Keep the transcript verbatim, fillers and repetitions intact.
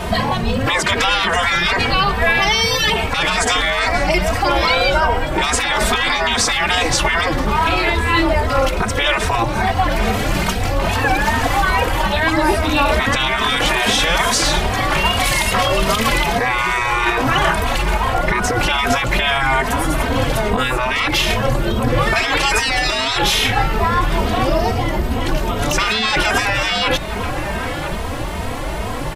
Please goodbye, everyone. How you guys doing? It's cold. You guys having fun in Yosemite swimming? That's beautiful. Got Diamond Ocean shoes. And got some kids up here on the beach. Are you kids on the beach? Say hi, kids on the beach.